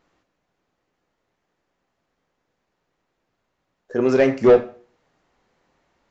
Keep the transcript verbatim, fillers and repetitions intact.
Kırmızı renk yok.